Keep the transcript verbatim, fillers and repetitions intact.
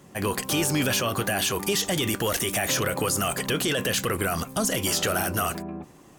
Kézműves alkotások és egyedi portékák sorakoznak. Tökéletes program az egész családnak.